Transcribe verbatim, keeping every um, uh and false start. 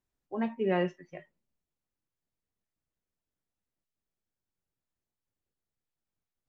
una actividad especial.